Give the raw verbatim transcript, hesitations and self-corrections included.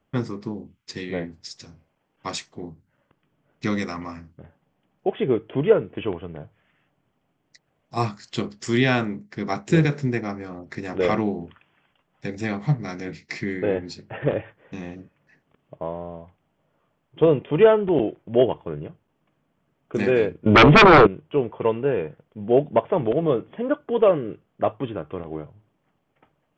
하면서도 네. 제일 진짜 맛있고 기억에 남아요. 네. 혹시 그 두리안 드셔보셨나요? 아, 그쵸. 두리안 그 마트 네. 같은 데 가면 그냥 네. 바로 냄새가 확 나는 그 네. 음식. 네, 아, 저는 두리안도 먹어봤거든요. 근데 네네. 냄새는 좀 그런데 먹, 막상 먹으면 생각보단 나쁘진 않더라고요.